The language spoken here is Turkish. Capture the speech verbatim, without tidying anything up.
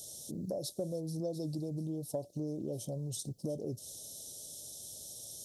başka mevzular da girebiliyor. Farklı yaşanmışlıklar et.